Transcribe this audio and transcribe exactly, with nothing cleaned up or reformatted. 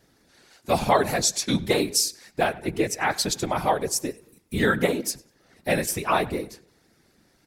The heart has two gates that it gets access to my heart. It's the ear gate and it's the eye gate.